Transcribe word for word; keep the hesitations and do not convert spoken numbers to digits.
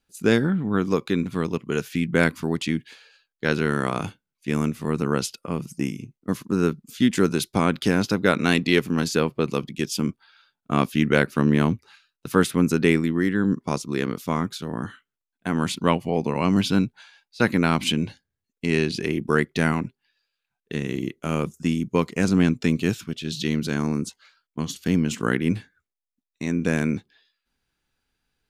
there. We're looking for a little bit of feedback for what you guys are uh, feeling for the rest of the, or for the future of this podcast. I've got an idea for myself, but I'd love to get some uh, feedback from you. The first one's a daily reader, possibly Emmett Fox or Emerson, Ralph Waldo Emerson. Second option is a breakdown a, of the book As a Man Thinketh, which is James Allen's most famous writing. And then